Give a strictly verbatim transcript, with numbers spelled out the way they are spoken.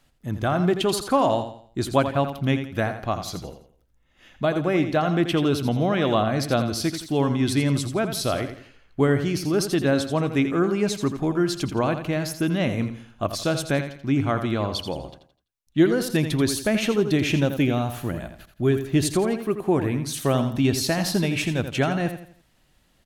And Don Mitchell's call is what helped make that possible. By the way, Don Mitchell is memorialized on the Sixth Floor Museum's website, where he's listed as one of the earliest reporters to broadcast the name of suspect Lee Harvey Oswald. You're listening to a special edition of The Off-Ramp with historic recordings from the assassination of John F.